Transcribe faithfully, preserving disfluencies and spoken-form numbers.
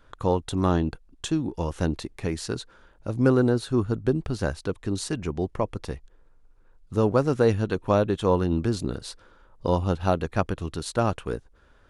called to mind two authentic cases of milliners who had been possessed of considerable property, though whether they had acquired it all in business, or had had a capital to start with,